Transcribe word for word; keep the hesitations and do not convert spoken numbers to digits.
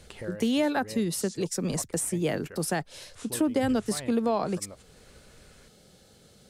del att huset liksom är speciellt och så här. Då trodde jag ändå att det skulle vara liksom